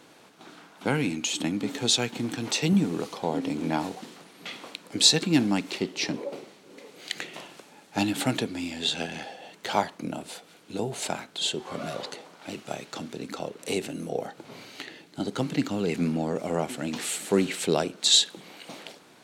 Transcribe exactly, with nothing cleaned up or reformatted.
Very interesting, because I can continue recording now. I'm sitting in my kitchen, and in front of me is a carton of low-fat super milk made by a company called Avonmore. Now, the company called Avonmore are offering free flights